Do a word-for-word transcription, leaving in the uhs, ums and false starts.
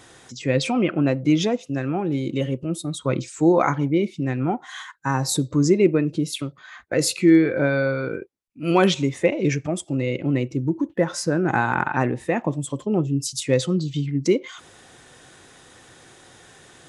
situation, mais on a déjà finalement les, les réponses en soi. Il faut arriver finalement à se poser les bonnes questions. Parce que euh, moi, je l'ai fait et je pense qu'on est, on a été beaucoup de personnes à, à le faire quand on se retrouve dans une situation de difficulté.